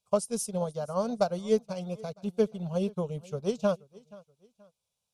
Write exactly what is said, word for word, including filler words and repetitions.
کاست سینماگران برای تعیین تکلیف فیلم‌های توقیف شده چند